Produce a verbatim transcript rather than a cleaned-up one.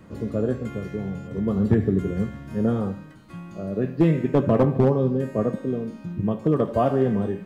மற்றும் கதிரேசன் சாருக்கும் ரொம்ப நன்றி சொல்லிக்கிறேன். ஏன்னா ரெட் ஜெயின் கிட்ட படம் போனதுமே படத்தில் மக்களோட பார்வையே மாறிடுச்சு.